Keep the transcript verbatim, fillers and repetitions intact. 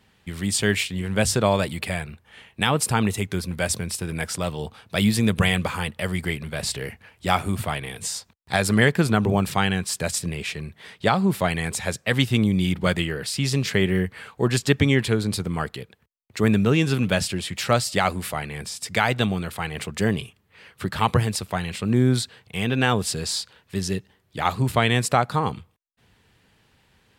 You've researched and you've invested all that you can. Now it's time to take those investments to the next level by using the brand behind every great investor, Yahoo Finance. As America's number one finance destination, Yahoo Finance has everything you need, whether you're a seasoned trader or just dipping your toes into the market. Join the millions of investors who trust Yahoo Finance to guide them on their financial journey. For comprehensive financial news and analysis, visit yahoo finance dot com.